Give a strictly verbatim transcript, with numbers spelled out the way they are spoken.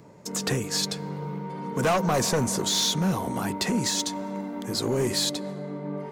It's taste. Without my sense of smell, my taste is a waste.